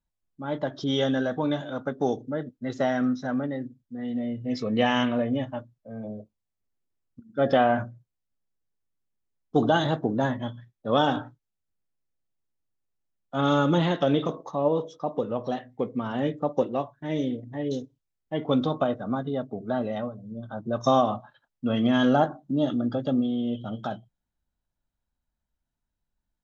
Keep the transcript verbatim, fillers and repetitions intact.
ไม้ตะเคียนอะไรพวกเนี้ยเออไปปลูกไม่ในแซมแซมไว้ในในในในสวนยางอะไรเงี้ยครับเออก็จะปลูกได้ครับปลูกได้ครับแต่ว่า เอ่อไม่ฮะตอนนี้เขาเขาเขาปลดล็อกแล้วกฎหมายเขาปลดล็อกให้ให้ให้คนทั่วไปสามารถที่จะปลูกได้แล้วอย่างเงี้ยครับแล้วก็หน่วยงานรัฐเนี่ยมันก็จะมีสังกัด